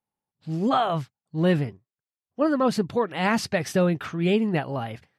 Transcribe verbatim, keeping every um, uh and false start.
love living. One of the most important aspects, though, in creating that life